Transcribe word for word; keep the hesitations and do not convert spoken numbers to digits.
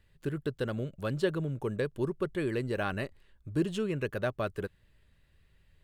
திருட்டுத்தனமும் வஞ்சகமும் கொண்ட பொறுப்பற்ற இளைஞரான பிர்ஜு என்ற கதாபாத்திரத்தை